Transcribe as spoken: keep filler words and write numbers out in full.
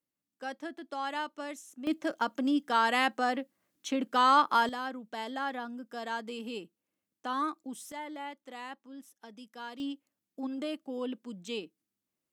कथत तौरा पर स्मिथ अपनी कारै पर छिड़काऽ आह्ला रुपैह्ला रंग करा दे हे तां उस्सै'लै त्रै पुलस अधिकारी उं'दे कोल पुज्जे।